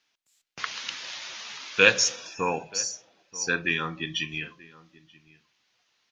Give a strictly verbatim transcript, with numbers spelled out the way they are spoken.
"That's Thorpe's," said the young engineer.